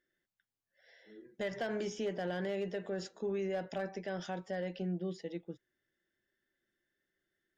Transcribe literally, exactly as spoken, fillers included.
Bertan bizi eta lan egiteko eskubidea praktikan jartzearekin du zerikusia.